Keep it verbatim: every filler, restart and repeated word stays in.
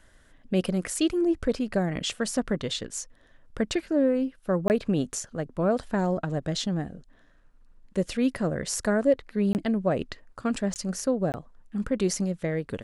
Make an exceedingly pretty garnish for supper dishes, particularly for white meats like boiled fowl à la béchamel. The three colours, scarlet, green and white, contrasting so well and producing a very good